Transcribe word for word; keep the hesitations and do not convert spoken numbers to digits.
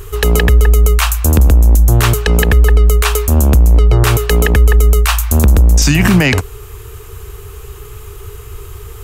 So you can make